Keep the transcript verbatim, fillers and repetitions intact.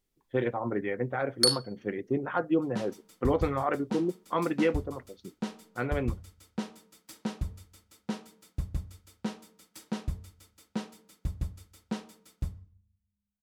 فرقه عمرو دياب، انت عارف اللي هم كانوا فرقتين لحد يومنا هذا في الوطن العربي كله، عمرو دياب وتامر حسني. انا من